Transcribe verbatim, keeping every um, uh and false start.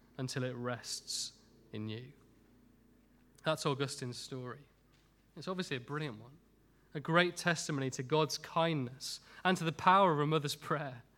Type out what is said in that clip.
until it rests in you. That's Augustine's story. It's obviously a brilliant one, a great testimony to God's kindness and to the power of a mother's prayer.